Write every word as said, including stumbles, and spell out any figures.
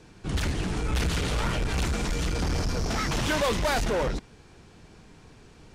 Do those blast doors!